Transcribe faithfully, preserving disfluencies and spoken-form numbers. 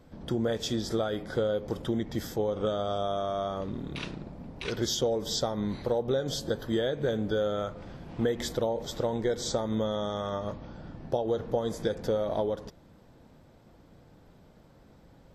Two matches like uh, opportunity for uh, resolve some problems that we had and uh, make stro stronger some uh, power points that uh, our team